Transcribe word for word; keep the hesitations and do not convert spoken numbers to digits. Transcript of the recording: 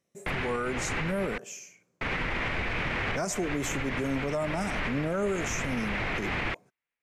words nourish. That's what we should be doing with our mouth, nourishing people.